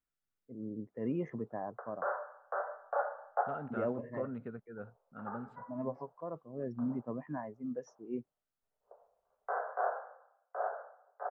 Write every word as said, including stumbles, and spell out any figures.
التاريخ بتاع الفرح. لا انت دي اول حاجه. هتفكرني كده كده انا بنسى. ما انا بفكرك اهو يا زميلي. طب احنا عايزين بس ايه؟